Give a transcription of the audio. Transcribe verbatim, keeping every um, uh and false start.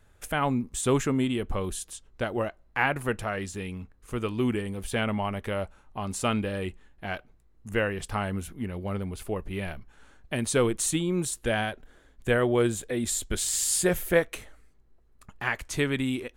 found social media posts that were advertising for the looting of Santa Monica on Sunday at various times. You know, one of them was four p.m. And so it seems that there was a specific activity